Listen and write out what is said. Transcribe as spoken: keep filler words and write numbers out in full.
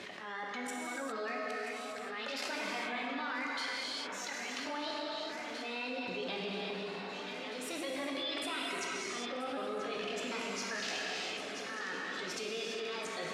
uh, pencil on a ruler, and I just went ahead and marked a starting point, and then the ending point. Now this isn't going to be exact, it's kind of going a little bit because nothing's perfect. Um, just did it as a